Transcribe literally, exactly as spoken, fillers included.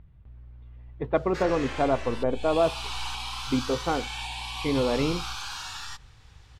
Está protagonizada por Berta Vázquez, Vito Sanz, Chino Darín,